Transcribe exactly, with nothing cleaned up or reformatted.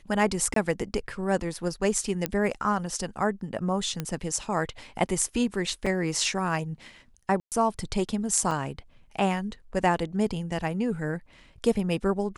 When I discovered that Dick Carruthers was wasting the very honest and ardent emotions of his heart at this feverish fairy's shrine, I resolved to take him aside, and, without admitting that I knew her, give him a verbal